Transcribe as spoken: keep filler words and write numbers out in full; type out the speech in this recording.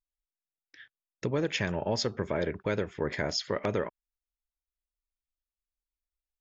The Weather Channel also provided weather forecasts for other